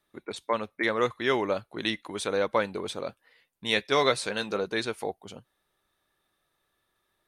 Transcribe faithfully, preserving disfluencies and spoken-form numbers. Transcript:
võttes pannud pigem rõhku jõule kui liikuvusele ja painduvusele, nii et joogas sain endale teise fookuse.